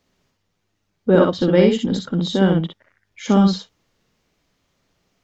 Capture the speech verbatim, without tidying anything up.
Where observation is concerned, chance